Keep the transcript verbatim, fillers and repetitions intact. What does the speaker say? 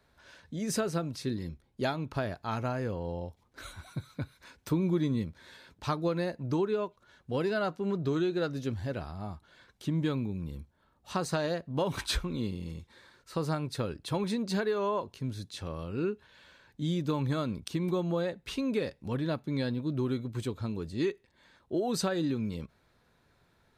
이사삼칠님, 양파에 알아요. 둥구리님, 박원의 노력, 머리가 나쁘면 노력이라도 좀 해라. 김병국님, 화사의 멍청이. 서상철, 정신 차려. 김수철. 이동현, 김건모의 핑계. 머리 나쁜 게 아니고 노력이 부족한 거지. 오사일육님,